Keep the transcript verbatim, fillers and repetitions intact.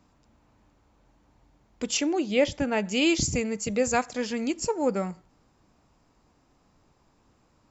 почему ешь ты надеешься и на тебе завтра жениться буду